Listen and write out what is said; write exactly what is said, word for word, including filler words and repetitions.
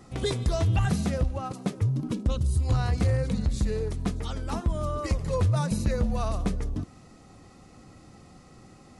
bí kò bá ṣe wá tó tún ayé mi ṣe ọlọ́run bí kò bá ṣe wá.